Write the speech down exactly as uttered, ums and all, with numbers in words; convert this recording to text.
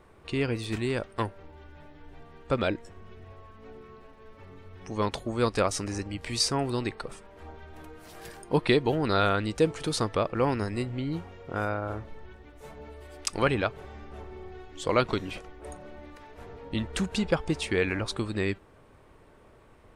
Ok, réduisez-les à un. Pas mal. Vous pouvez en trouver en terrassant des ennemis puissants ou dans des coffres. Ok, bon, on a un item plutôt sympa. Là, on a un ennemi. Euh... On va aller là. Sur l'inconnu. Une toupie perpétuelle. Lorsque vous n'avez